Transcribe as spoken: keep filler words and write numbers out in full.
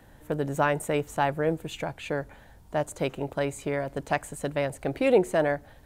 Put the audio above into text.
For the Design Safe Cyber Infrastructure that's taking place here at the Texas Advanced Computing Center,